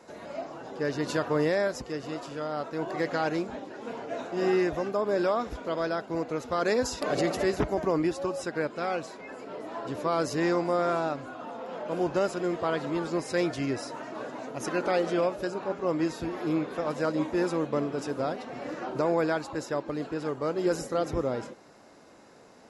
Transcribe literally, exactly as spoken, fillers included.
que a gente já conhece, que a gente já tem um carinho. E vamos dar o melhor, trabalhar com transparência. A gente fez um compromisso, todos os secretários, de fazer uma, uma mudança no Pará de Minas nos cem dias. A Secretaria de Obras fez um compromisso em fazer a limpeza urbana da cidade, dar um olhar especial para a limpeza urbana e as estradas rurais.